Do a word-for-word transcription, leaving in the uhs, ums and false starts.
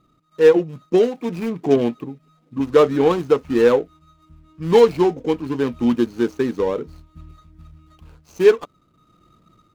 é um ponto de encontro dos Gaviões da Fiel no jogo contra o Juventude às dezesseis horas. Ser